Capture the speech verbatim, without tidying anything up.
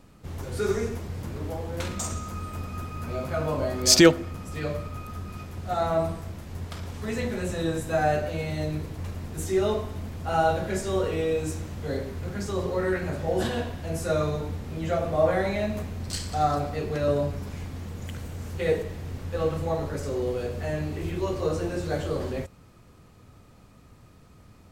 Steal. Steal. Um, reasoning for this is that in the steel, uh, the crystal is very, the crystal is ordered and has holes in it, and so when you drop the ball bearing in, um, it will hit, it'll deform the crystal a little bit. And if you look closely, this is actually a mix.